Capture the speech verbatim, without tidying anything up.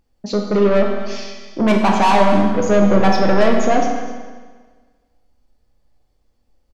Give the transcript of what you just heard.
he sufrido en el pasado, en el presente, las vergüenzas